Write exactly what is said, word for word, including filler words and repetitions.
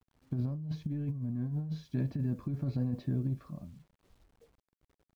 Besonders schwierigen Manövers stellte der Prüfer seine Theoriefragen.